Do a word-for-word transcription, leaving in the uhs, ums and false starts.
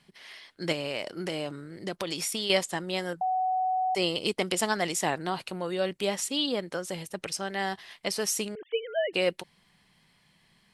de, de, mm, de policías también. Sí, y te empiezan a analizar, ¿no? Es que movió el pie así, entonces esta persona, eso es signo que